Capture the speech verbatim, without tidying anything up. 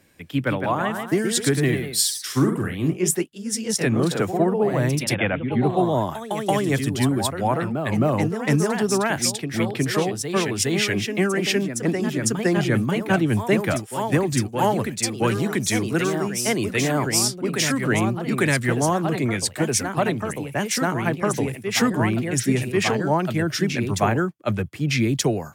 To keep it alive, there's good news. TruGreen is the easiest and most affordable way to get a beautiful lawn. All you have to do is water and mow, and they'll do the rest. Weed control, fertilization, aeration, and even some things you might not even think of. They'll do all of it. Well, you could do literally anything else. With TruGreen, you can have your lawn looking as good as a putting green. That's not hyperbole. TruGreen is the official lawn care treatment provider of the P G A Tour.